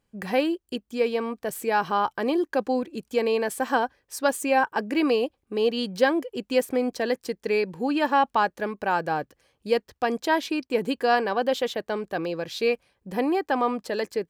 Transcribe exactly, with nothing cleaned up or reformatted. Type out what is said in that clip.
घै इत्ययं तस्याः अनिल् कपूर् इत्यनेन सह स्वस्य अग्रिमे मेरी जङ्ग् इत्यस्मिन् चलच्चित्रे भूयः पात्रं प्रादात्, यत् पञ्चाशीत्यधिक नवदशशतं तमे वर्षे धन्यतमं चलच्चित्रम्।